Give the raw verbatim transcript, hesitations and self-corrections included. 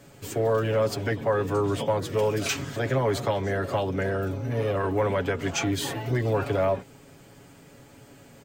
For, you know, it's a big part of her responsibilities. They can always call me or call the mayor and, you know, or one of my deputy chiefs. We can work it out.